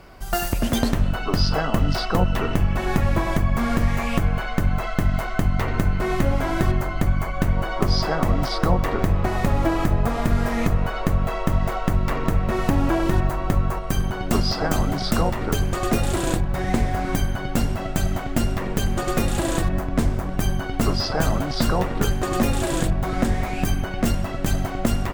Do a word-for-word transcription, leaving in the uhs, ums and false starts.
The Sound Sculptor. The Sound Sculptor. The Sound Sculptor. The Sound Sculptor.